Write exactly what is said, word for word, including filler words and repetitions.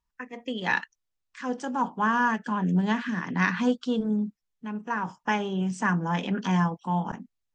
ปกติอะเขาจะบอกว่าก่อนมื้ออาหารนะให้กินน้ำเปล่าไปสามร้อยมลลิลิตรก่อน